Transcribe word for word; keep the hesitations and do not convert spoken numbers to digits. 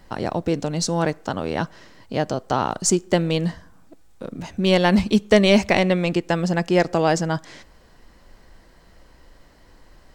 ja opintoni suorittanut ja, ja tota, sittemmin miellän itteni ehkä ennemminkin tämmöisenä kiertolaisena